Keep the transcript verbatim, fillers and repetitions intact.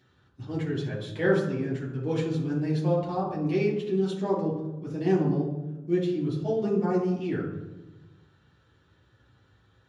The hunters had scarcely entered the bushes when they saw Top engaged in a struggle with an animal which he was holding by the ear.